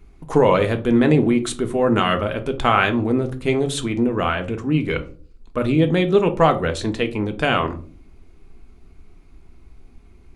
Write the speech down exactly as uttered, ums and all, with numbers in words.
Croy had been many weeks before Narva at the time when the King of Sweden arrived at Riga, but he had made little progress in taking the town.